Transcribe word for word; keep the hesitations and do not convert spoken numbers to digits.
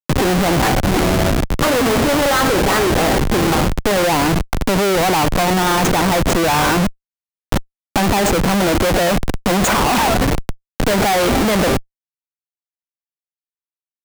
精神版。那你每天会拉给家里的人听吗？对呀、啊，就是我老公啊、小孩子啊。刚开始他们也觉得很吵，现在念的